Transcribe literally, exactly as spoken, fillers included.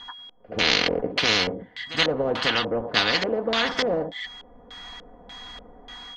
Delle volte lo bloccava e delle volte